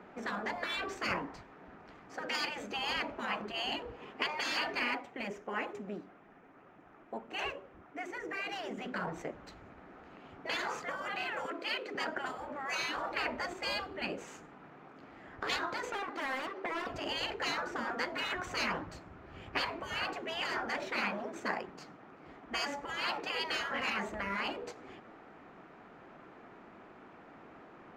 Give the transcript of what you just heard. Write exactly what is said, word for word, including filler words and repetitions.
is on the night side. So there is day at point A and night at place point B. Okay? This is very easy concept. Now slowly rotate the globe round at the same place. After some time, point A comes on the dark side and point B on the shining side. Thus point A now has night